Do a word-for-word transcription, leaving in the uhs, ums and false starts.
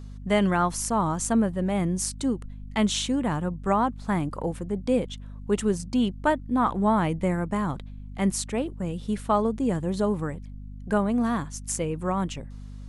Then Ralph saw some of the men stoop and shoot out a broad plank over the ditch, which was deep but not wide thereabout, and straightway he followed the others over it, going last save Roger.